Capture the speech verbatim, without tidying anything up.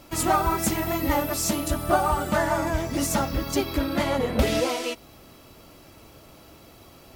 These roads here, they never seem to bode well. This our predicament and we ain't